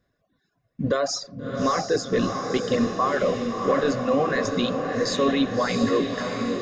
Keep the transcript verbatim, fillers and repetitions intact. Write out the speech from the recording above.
Thus, Marthasville became part of what is known as the Missouri Wine Route.